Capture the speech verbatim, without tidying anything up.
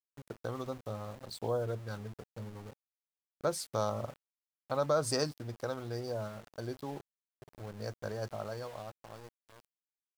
انت بتعمله ده انت صغير يا ابني على اللي انت بتعمله ده. بس فانا بقى زعلت من الكلام اللي هي قالته، وان هي اتريقت عليا وقعدت اعيط.